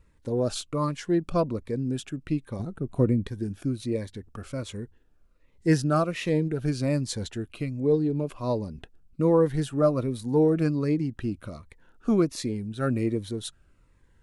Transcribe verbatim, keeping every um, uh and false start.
Though a staunch Republican, Mister Peacock, according to the enthusiastic professor, is not ashamed of his ancestor, King William of Holland, nor of his relatives, Lord and Lady Peacock, who, it seems, are natives of